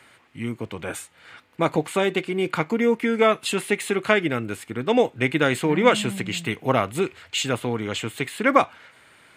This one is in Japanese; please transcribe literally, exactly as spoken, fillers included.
いうことです。まあ、国際的に閣僚級が出席する会議なんですけれども、歴代総理は出席しておらず、岸田総理が出席すれば